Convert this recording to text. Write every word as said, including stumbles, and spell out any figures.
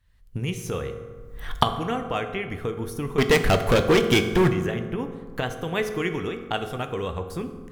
নিশ্চয়। আপোনাৰ পাৰ্টিৰ বিষয়বস্তুৰ সৈতে খাপ খোৱাকৈ কে'কটোৰ ডিজাইনটো কাষ্টমাইজ কৰিবলৈ আলোচনা কৰোঁ আহকচোন।